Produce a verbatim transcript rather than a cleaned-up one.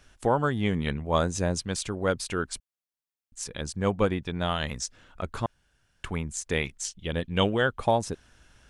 Former Union was, as Mister Webster explains, as nobody denies, a conflict between states, yet it nowhere calls it